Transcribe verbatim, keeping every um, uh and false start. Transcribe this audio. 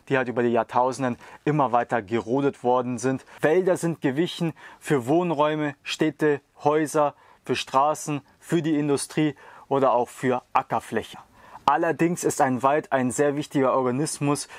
die halt über die Jahrtausenden immer weiter gerodet worden sind. Wälder sind gewichen für Wohnräume, Städte, Häuser, für Straßen, für die Industrie oder auch für Ackerfläche. Allerdings ist ein Wald ein sehr wichtiger Organismus